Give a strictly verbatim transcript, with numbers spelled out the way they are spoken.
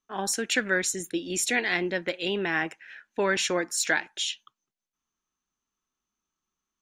also traverses the eastern end of the A-Mag for a short stretch.